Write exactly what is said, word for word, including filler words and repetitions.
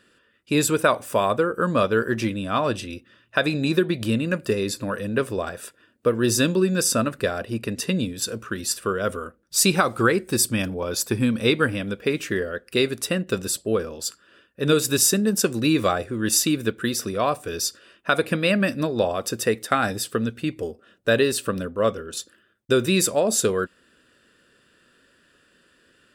He is without father or mother or genealogy, having neither beginning of days nor end of life, but resembling the Son of God, he continues a priest forever. See how great this man was, to whom Abraham the patriarch gave a tenth of the spoils. And those descendants of Levi who received the priestly office have a commandment in the law to take tithes from the people, that is, from their brothers, though these also are